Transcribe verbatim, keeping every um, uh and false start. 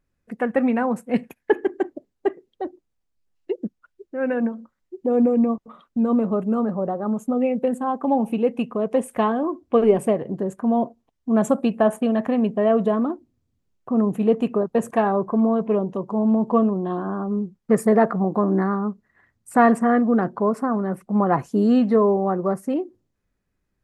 ¿Qué tal terminamos? No, no, no, no, no, no, no, mejor no, mejor hagamos, no bien pensaba como un filetico de pescado, podría ser, entonces como una sopita así, una cremita de auyama, con un filetico de pescado, como de pronto, como con una, ¿qué será? Como con una salsa de alguna cosa, unas, como al ajillo o algo así,